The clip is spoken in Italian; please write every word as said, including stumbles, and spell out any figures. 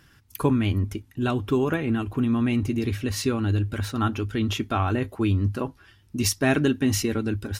Commenti: l'autore, in alcuni momenti di riflessione del personaggio principale, Quinto, disperde il pensiero del personaggio